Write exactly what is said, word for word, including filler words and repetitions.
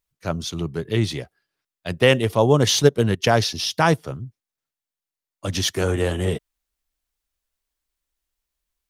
becomes a little bit easier. And then if I want to slip in a Jason Statham, I just go down here.